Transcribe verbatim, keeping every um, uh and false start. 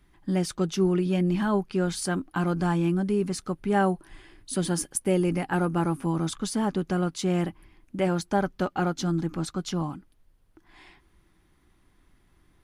Lesko Juuli Jenni Haukiossa aro dajengo diivesko piau, sosas stellide aro baroforosko säätytalo tjer, deho startto aro tjonriposko tjoon.